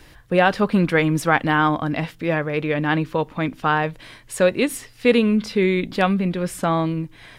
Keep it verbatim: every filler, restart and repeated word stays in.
We are talking dreams right now on F B I Radio ninety-four point five, so it is fitting to jump into a song